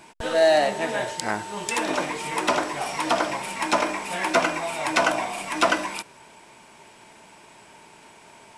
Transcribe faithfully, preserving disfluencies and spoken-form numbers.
对，开始。啊。